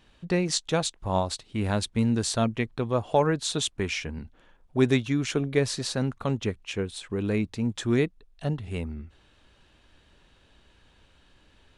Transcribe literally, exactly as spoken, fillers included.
Days just past he has been the subject of a horrid suspicion, with the usual guesses and conjectures relating to it and him.